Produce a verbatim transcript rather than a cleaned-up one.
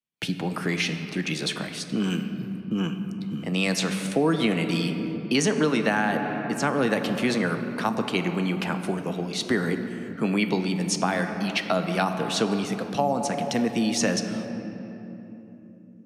people and creation through Jesus Christ. Mm-hmm. Mm-hmm. And the answer for unity isn't really that, it's not really that confusing or complicated when you account for the Holy Spirit, whom we believe inspired each of the authors. So when you think of Paul in Second Timothy, he says,